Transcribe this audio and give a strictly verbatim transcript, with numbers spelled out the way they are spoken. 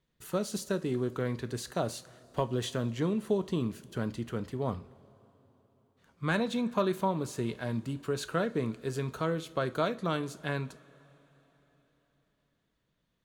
The first study we're going to discuss published on June fourteenth, twenty twenty-one. Managing polypharmacy and deprescribing is encouraged by guidelines and